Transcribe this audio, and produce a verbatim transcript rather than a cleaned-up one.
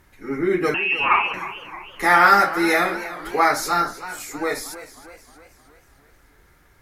rue de quarante et un trois cents Souest.